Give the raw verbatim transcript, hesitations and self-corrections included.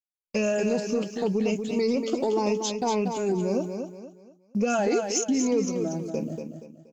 e, nasıl kabul etmeyip olay çıkardığını gayet yeniyordum ben seni.